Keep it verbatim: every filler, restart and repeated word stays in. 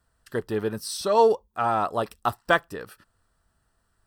descriptive, and it's so uh, like effective.